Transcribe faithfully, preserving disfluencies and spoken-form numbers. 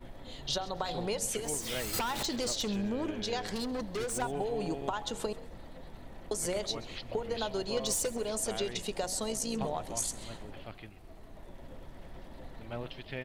Já no bairro Mercês, parte deste muro de arrimo desabou e o pátio foi... O Z E D, Coordenadoria de Segurança de Edificações e Imóveis.